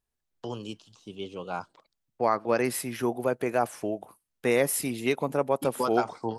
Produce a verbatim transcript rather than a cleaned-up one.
bonito de se ver jogar. Pô, agora esse jogo vai pegar fogo. P S G contra Botafogo. Botafogo.